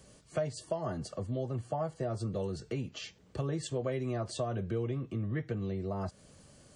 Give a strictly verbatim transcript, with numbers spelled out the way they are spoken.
face fines of more than five thousand dollars each. Police were waiting outside a building in Ripponlea last